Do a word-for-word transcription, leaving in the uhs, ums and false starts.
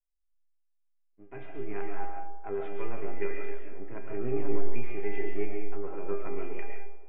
Va estudiar a l'escola de Llotja, mentre aprenia l'ofici de joier a l'obrador familiar.